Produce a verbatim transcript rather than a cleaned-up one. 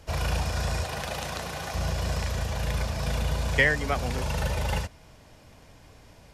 Karen, you might want to move.